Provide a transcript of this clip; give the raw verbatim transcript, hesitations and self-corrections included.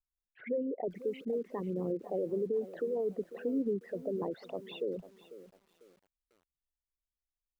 Free educational seminars are available throughout the three weeks of the livestock show.